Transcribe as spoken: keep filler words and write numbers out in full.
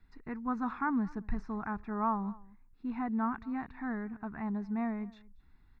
It was a harmless epistle after all. He had not yet heard of Anna's marriage.